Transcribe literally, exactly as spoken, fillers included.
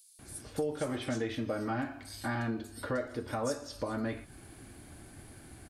Full Coverage Foundation by MAC and Corrector Palettes by Make